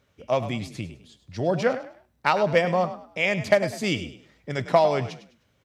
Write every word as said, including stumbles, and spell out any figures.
of these teams, Georgia, Alabama, and Tennessee, in the college